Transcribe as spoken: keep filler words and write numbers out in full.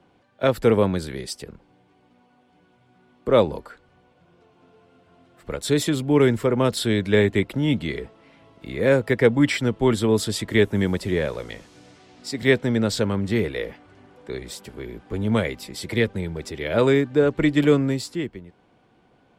Автор вам известен. Пролог. В процессе сбора информации для этой книги я, как обычно, пользовался секретными материалами. Секретными на самом деле. То есть, вы понимаете, секретные материалы до определенной степени.